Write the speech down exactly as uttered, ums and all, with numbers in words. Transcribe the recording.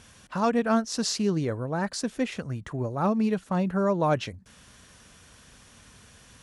How did Aunt Cecilia relax sufficiently to allow me to find her a lodging?